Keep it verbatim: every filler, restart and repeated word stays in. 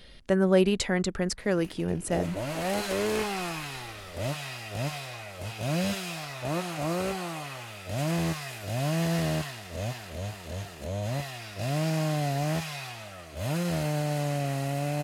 Then the lady turned to Prince Curlicue and said,